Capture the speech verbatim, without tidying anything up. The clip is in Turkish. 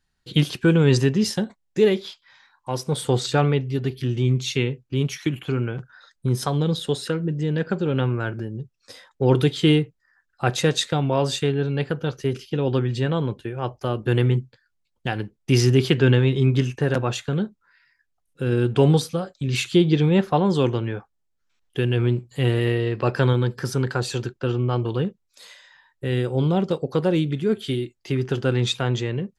İlk bölümü izlediysen direkt aslında sosyal medyadaki linçi, linç kültürünü, insanların sosyal medyaya ne kadar önem verdiğini, oradaki açığa çıkan bazı şeylerin ne kadar tehlikeli olabileceğini anlatıyor. Hatta dönemin yani dizideki dönemin İngiltere başkanı e, domuzla ilişkiye girmeye falan zorlanıyor. Dönemin e, bakanının kızını kaçırdıklarından dolayı. E, onlar da o kadar iyi biliyor ki Twitter'da linçleneceğini.